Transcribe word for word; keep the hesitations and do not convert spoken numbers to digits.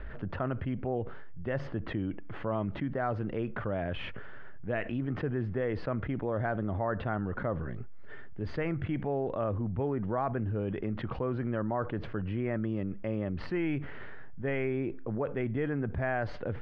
a ton of people destitute from two thousand eight crash that even to this day, some people are having a hard time recovering. The same people uh, who bullied Robinhood into closing their markets for G M E and A M C, they what they did in the past